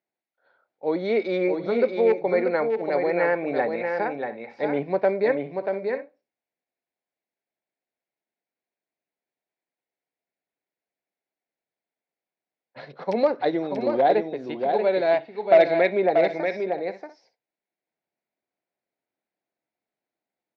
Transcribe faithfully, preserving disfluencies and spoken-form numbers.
Oye, ¿y Oye, dónde puedo ¿y comer dónde una puedo una comer buena una una buena milanesa? ¿Ahí milanesa? mismo ¿Ahí también? mismo también? ¿Cómo? ¿Hay un ¿Cómo? lugar ¿Hay un específico lugar para la específico para para comer la para comer milanesas? milanesas?